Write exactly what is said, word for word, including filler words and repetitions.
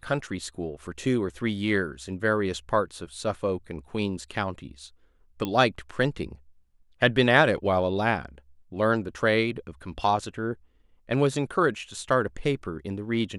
country school for two or three years in various parts of Suffolk and Queens counties, but liked printing, had been at it while a lad, learned the trade of compositor, and was encouraged to start a paper in the region